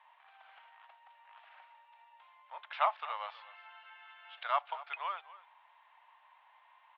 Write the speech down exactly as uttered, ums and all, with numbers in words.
Und geschafft oder was? Strafpunkte null.